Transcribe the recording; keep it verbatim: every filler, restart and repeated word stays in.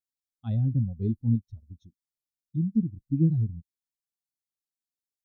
അയാളുടെ മൊബൈൽ ഫോണിൽ ഛർദ്ദിച്ചു. എന്തൊരു വൃത്തികേടായിരുന്നു!